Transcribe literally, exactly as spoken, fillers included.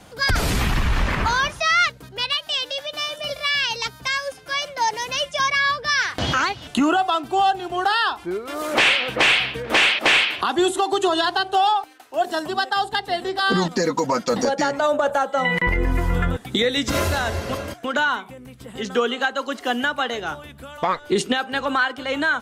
और सर मेरा टेडी भी नहीं मिल रहा है, लगता है उसको इन दोनों ने चोरा होगा। क्यों रे बंकू और निमुड़ा, अभी उसको कुछ हो जाता तो? और जल्दी बता उसका टेडी कहाँ है? रुक तेरे को बताता बताता हूँ बताता हूँ। ये लीजिए सर। मुड़ा, इस डोली का तो कुछ करना पड़ेगा। इसने अपने को मार खिलाई ना,